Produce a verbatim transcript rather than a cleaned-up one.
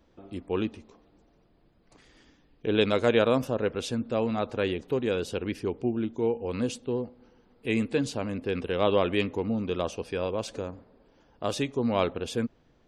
y político. El lehendakari Ardanza representa una trayectoria de servicio público honesto e intensamente entregado al bien común de la sociedad vasca, así como al presente